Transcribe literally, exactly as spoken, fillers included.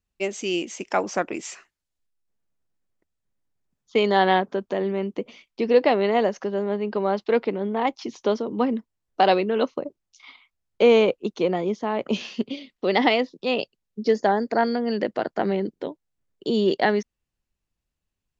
Bien, sí, sí causa risa. Sí, no, no, totalmente. Yo creo que a mí una de las cosas más incómodas, pero que no es nada chistoso, bueno, para mí no lo fue, eh, y que nadie sabe, fue una vez que yo estaba entrando en el departamento y a mí